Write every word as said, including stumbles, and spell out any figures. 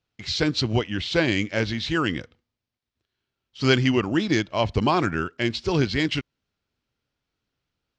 sense of what you're saying as he's hearing it. So then he would read it off the monitor, and still his answer